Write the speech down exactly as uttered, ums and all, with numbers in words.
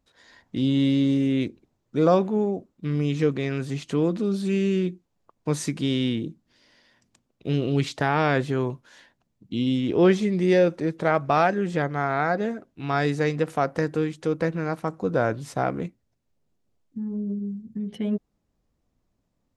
E logo me joguei nos estudos e consegui um, um estágio. E hoje em dia eu eu trabalho já na área, mas ainda fa- até tô- estou terminando a faculdade, sabe? Hum, entendi.